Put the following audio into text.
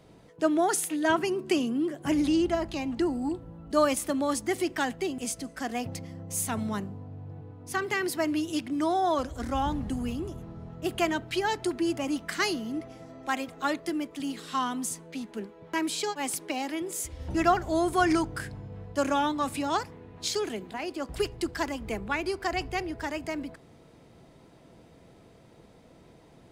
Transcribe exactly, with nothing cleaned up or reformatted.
The most loving thing a leader can do, though it's the most difficult thing, is to correct someone. Sometimes when we ignore wrongdoing, it can appear to be very kind, but it ultimately harms people. I'm sure as parents, you don't overlook the wrong of your children, right? You're quick to correct them. Why do you correct them? You correct them because